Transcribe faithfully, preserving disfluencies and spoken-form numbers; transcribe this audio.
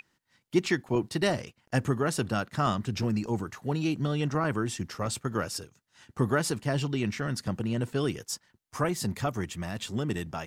Get your quote today at Progressive dot com to join the over twenty-eight million drivers who trust Progressive. Progressive Casualty Insurance Company and Affiliates. Price and coverage match limited by